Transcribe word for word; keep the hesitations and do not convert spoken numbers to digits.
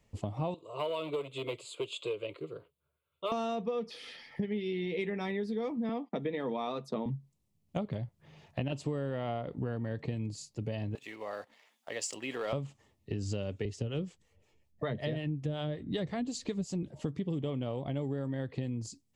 How how long ago did you make the switch to Vancouver? Uh, about maybe eight or nine years ago now. I've been here a while. It's home. Okay. And that's where uh, Rare Americans, the band that you are, I guess, the leader of, is uh, based out of. Right. And yeah, uh, yeah kind of just give us an, for people who don't know, I know Rare Americans